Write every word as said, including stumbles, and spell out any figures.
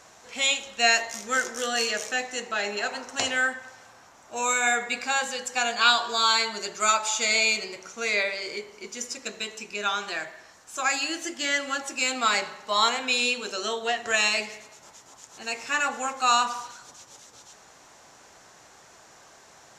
paint that weren't really affected by the oven cleaner, or because it's got an outline with a drop shade and the clear, it, it just took a bit to get on there. So I use again, once again, my Bonami with a little wet rag, and I kind of work off